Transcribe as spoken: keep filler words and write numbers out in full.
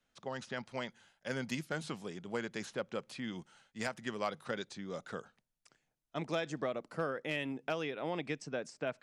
scoring standpoint. And then defensively, the way that they stepped up too, you have to give a lot of credit to uh, Kerr. I'm glad you brought up Kerr. And Elliot, I want to get to that Steph